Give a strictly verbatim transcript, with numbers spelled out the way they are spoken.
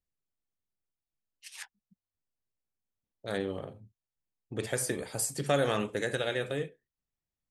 ايوه. بتحسي حسيتي فرق مع المنتجات الغاليه طيب؟